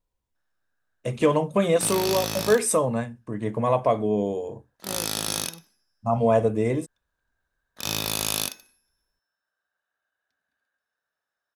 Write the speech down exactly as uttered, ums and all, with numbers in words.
É que eu não conheço a conversão, né? Porque como ela pagou É, também não. na moeda deles,